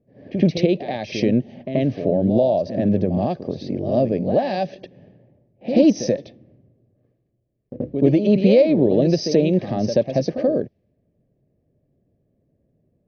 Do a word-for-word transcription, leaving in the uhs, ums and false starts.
to take action and form laws. And the democracy-loving left hates it. With the E P A ruling, the same concept has occurred.